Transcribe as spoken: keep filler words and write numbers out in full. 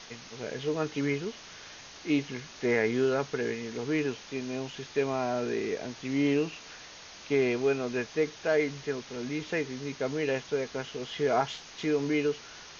O sea, es un antivirus y te ayuda a prevenir los virus. Tiene un sistema de antivirus que, bueno, detecta y neutraliza y te indica, mira, esto de acaso si ha sido un virus,